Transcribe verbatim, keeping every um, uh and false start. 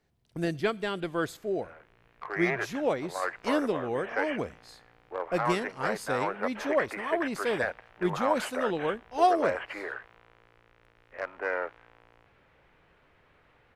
And then jump down to verse four. Rejoice in the Lord always. Well, again, I say rejoice. Now, why would he say that? Rejoice in the Lord always. And uh,